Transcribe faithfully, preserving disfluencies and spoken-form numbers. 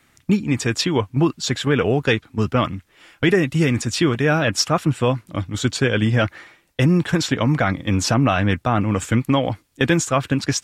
ni initiativer mod seksuelle overgreb mod børn. Og et af de her initiativer, det er, at straffen for, og nu citerer jeg lige her, anden kønslig omgang end samleje med et barn under femten år, ja, den straf, den skal